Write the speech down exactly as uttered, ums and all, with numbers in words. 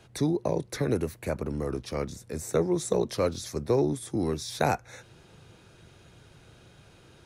two alternative capital murder charges, and several assault charges for those who were shot